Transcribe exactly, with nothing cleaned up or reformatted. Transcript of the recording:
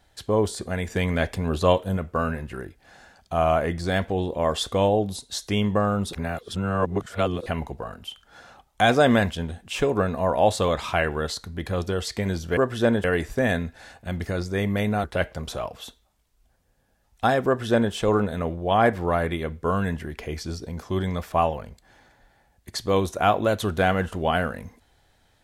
exposed to anything that can result in a burn injury. Uh, examples are scalds, steam burns, and chemical burns. As I mentioned, children are also at high risk because their skin is very represented very thin and because they may not protect themselves. I have represented children in a wide variety of burn injury cases, including the following: exposed outlets or damaged wiring,